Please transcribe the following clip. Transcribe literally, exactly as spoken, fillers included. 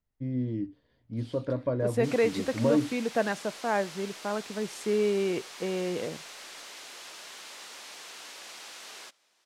e isso atrapalhava Você um acredita pouco. que meu Mas filho está nessa fase? Ele fala que vai ser é,